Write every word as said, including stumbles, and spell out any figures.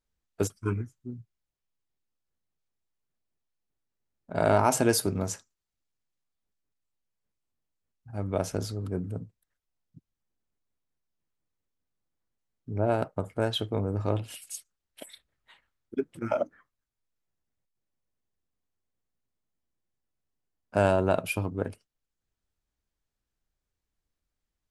بس آه عسل اسود مثلا. بحب عسل اسود جدا. لا ما فيهاش كوميدي خالص. لا. آه لا مش واخد بالي.